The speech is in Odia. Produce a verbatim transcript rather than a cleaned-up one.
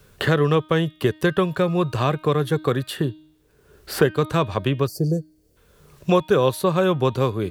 ଶିକ୍ଷା ଋଣ ପାଇଁ କେତେ ଟଙ୍କା ମୁଁ ଧାର କରଜ କରିଛି, ସେ କଥା ଭାବି ବସିଲେ ମୋତେ ଅସହାୟ ବୋଧ ହୁଏ।